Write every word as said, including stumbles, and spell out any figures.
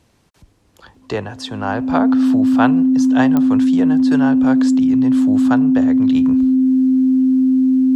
Der Nationalpark Phu Phan ist einer von vier Nationalparks, die in den Phu Phan Bergen liegen.